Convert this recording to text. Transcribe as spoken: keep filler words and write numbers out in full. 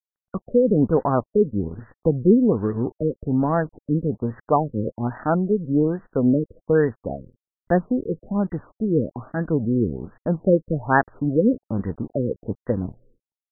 According to our figures, the Boolaroo ought to march into the sky a hundred years from next Thursday, but he is trying to steal a hundred years, and so perhaps he won't enter the Arctic finish.